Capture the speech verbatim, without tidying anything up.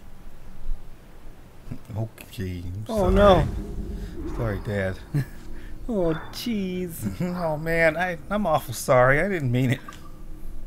Okay. I'm oh sorry. no. Sorry, Dad. Oh, jeez. Oh man, I I'm awful sorry. I didn't mean it.